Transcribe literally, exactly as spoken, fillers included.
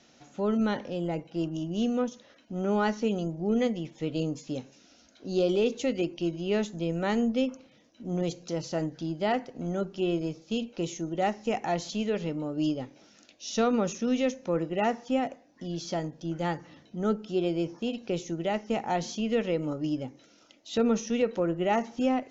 forma en la que vivimos no hace ninguna diferencia, y el hecho de que Dios demande nuestra santidad no quiere decir que su gracia ha sido removida. Somos suyos por gracia y santidad, no quiere decir que su gracia ha sido removida. Somos suyos por gracia